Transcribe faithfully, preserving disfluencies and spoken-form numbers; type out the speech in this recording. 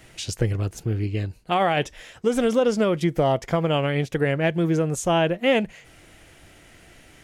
Just thinking about this movie again. All right. Listeners, let us know what you thought. Comment on our Instagram at Movies on the Side. And